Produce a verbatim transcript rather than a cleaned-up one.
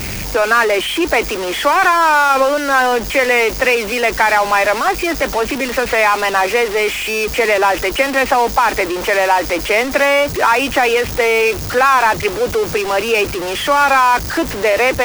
naționale și pe Timișoara. În cele trei zile care au mai rămas este posibil să se amenajeze și celelalte centre sau o parte din celelalte centre. Aici este clar atributul primăriei Timișoara cât de repede